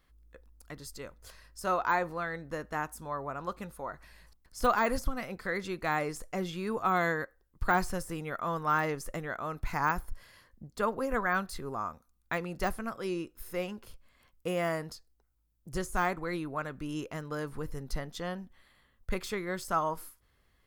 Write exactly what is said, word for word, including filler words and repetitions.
I just do. So I've learned that that's more what I'm looking for. So I just want to encourage you guys, as you are processing your own lives and your own path, don't wait around too long. I mean, definitely think and decide where you want to be and live with intention. Picture yourself